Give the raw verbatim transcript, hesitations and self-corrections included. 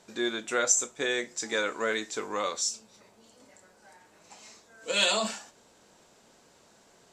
do to dress the pig to get it ready to roast? Well,